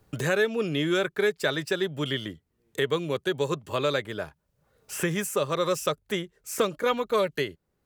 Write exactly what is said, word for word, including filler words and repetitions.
ସନ୍ଧ୍ୟାରେ ମୁଁ ନ୍ୟୁୟର୍କରେ ଚାଲି ଚାଲି ବୁଲିଲି ଏବଂ ମୋତେ ବହୁତ ଭଲ ଲାଗିଲା। ସେହି ସହରର ଶକ୍ତି ସଂକ୍ରାମକ ଅଟେ।